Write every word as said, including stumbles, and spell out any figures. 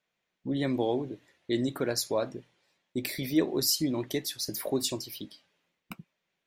William Broad et Nicholas Wade écrivirent aussi une enquête sur cette fraude scientifique.